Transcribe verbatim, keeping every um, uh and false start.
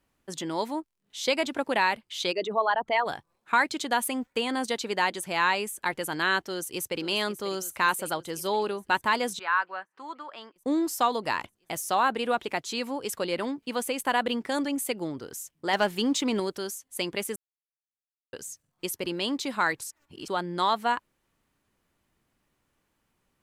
De novo, chega de procurar, chega de rolar a tela. Heart te dá centenas de atividades reais, artesanatos, experimentos, caças ao tesouro, batalhas de água, tudo em um só lugar. É só abrir o aplicativo, escolher um e você estará brincando em segundos. Leva vinte minutos, sem precisar. Experimente Hearts, sua nova